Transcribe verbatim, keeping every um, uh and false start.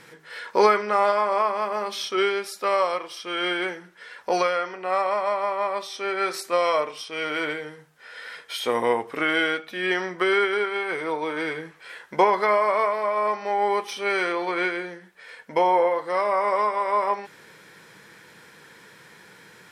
Lem naszy старший, lem naszy старший, що притім били, Бога мучили, Бога